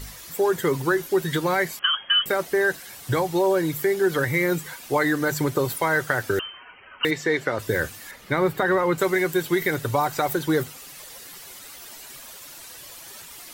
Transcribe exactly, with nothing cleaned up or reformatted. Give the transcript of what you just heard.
Forward to a great fourth of July out there. Don't blow any fingers or hands while you're messing with those firecrackers. Stay safe out there. Now let's talk about what's opening up this weekend at the box office. We have